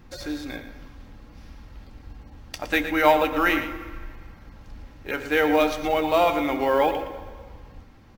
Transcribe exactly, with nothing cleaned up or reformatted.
Isn't it? I think we all agree. If there was more love in the world,